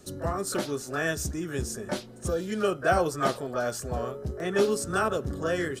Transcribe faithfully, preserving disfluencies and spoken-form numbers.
Sponsor was Lance Stephenson. So you know that was not gonna last long. And it was not a player's